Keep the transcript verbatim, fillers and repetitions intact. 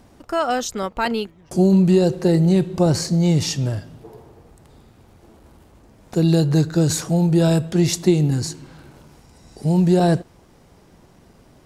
Kë është në panik. Humbjet e një pasnjëshme të L D K-s, humbja e Prishtinës, humbja e